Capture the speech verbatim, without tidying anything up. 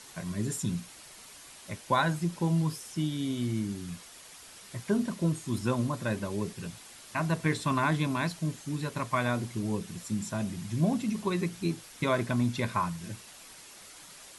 cara, mas assim, é quase como se é tanta confusão uma atrás da outra. Cada personagem é mais confuso e atrapalhado que o outro, assim, sabe? De um monte de coisa que teoricamente é errada.